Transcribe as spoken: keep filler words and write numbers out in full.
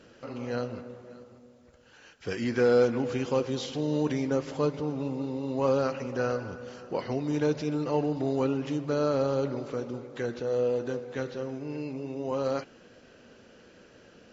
فإذا نفخ في الصور نفخة واحدة وحملت الأرض والجبال فدكتا دكة واحدة